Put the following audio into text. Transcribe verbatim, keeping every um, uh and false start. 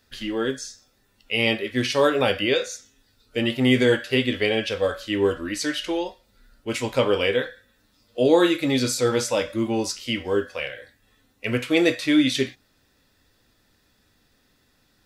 keywords. And if you're short on ideas, then you can either take advantage of our keyword research tool, which we'll cover later, or you can use a service like Google's Keyword Planner. And between the two, you should